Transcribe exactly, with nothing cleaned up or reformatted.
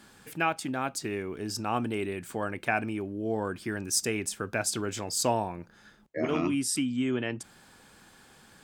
If Naatu Naatu is nominated for an Academy Award here in the States for Best Original Song, uh-huh. will we see you in N-